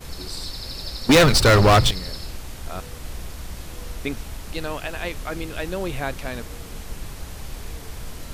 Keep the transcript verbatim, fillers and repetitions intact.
We haven't started watching it. Uh, think, you know, and I, I mean, I know we had kind of